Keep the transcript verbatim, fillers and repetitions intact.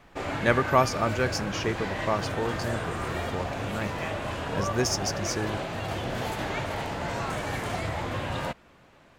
Never cross objects in the shape of a cross, for example, a fork and a knife, as this is considered